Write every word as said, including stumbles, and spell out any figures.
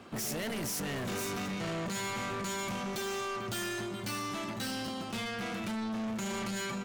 Any sense.